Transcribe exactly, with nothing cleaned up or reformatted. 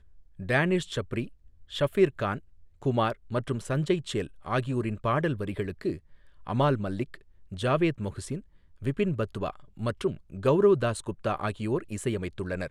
Danish Sabri, ஷஃபீர் Khan, Kumar மற்றும் Sanjay sale ஆகியோரின் பாடல் வரிகளுக்கு அமால் மல்லிக், ஜாவேத் மொஹ்சின், விபின் பட்வா மற்றும் கௌரோவ் தாஸ்குப்தா ஆகியோர் இசையமைத்துள்ளனர்.